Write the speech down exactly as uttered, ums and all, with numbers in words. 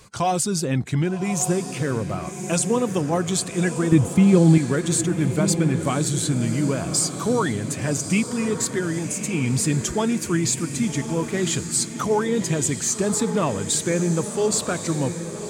causes, and communities they care about. As one of the largest integrated fee-only registered investment advisors in the U S, Corient has deeply experienced teams in twenty-three strategic locations. Corient has extensive knowledge spanning the full spectrum of